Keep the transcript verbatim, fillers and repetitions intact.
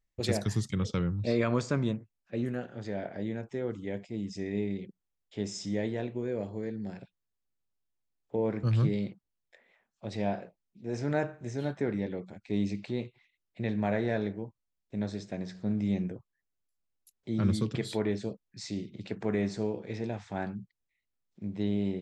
O Muchas sea, cosas que no eh, sabemos. digamos también, hay una, o sea, hay una teoría que dice de, que sí hay algo debajo del mar, Ajá. porque, o sea, es una, es una teoría loca que dice que en el mar hay algo que nos están escondiendo A y que nosotros. por eso, sí, y que por eso es el afán